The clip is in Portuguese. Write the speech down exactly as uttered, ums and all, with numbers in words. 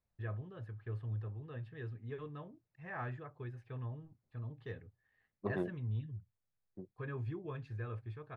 de abundância, porque eu sou muito abundante mesmo. E eu não reajo a coisas que eu não, que eu não quero. Essa Uhum. menina, quando eu vi o antes dela, eu fiquei chocado.